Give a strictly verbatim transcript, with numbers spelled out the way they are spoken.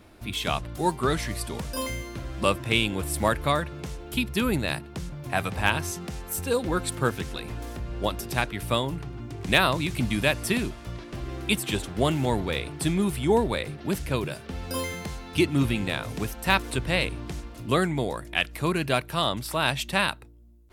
coffee shop, or grocery store. Love paying with SmartCard? Keep doing that. Have a pass? It still works perfectly. Want to tap your phone? Now you can do that too. It's just one more way to move your way with Coda. Get moving now with Tap to Pay. Learn more at coda dot com slash tap.